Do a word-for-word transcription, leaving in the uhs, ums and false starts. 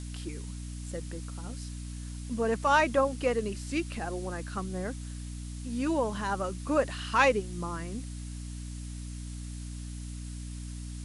you," said Big Klaus. "But if I don't get any sea cattle when I come there, you will have a good hiding, mind."